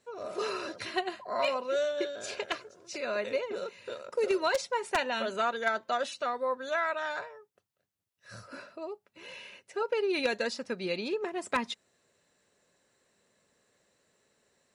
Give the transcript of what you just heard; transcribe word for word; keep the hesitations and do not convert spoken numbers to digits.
آره چه جالب. کدوماش مثلا؟ بذار یادداشتامو بیارم. خب تو بری یادداشتتو بیاری، من از بچه